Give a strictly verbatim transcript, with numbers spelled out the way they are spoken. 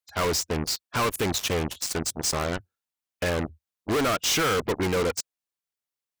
how is things, how have things changed since Messiah? And we're not sure, but we know that